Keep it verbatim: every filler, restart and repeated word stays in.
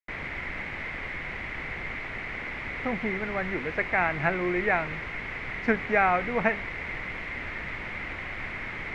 พรุ่งนี้มันวันหยุดราชการฮะรู้หรือยังหยุดยาวด้วย